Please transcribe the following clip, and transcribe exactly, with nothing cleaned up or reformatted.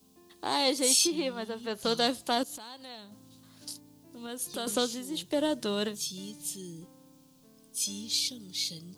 Ai, a gente sim, ri, mas a pessoa deve passar, né? Uma situação desesperadora.